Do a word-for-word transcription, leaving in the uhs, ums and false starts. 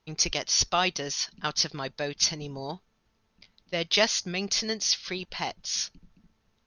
to get spiders out of my boat anymore. They're just maintenance-free pets.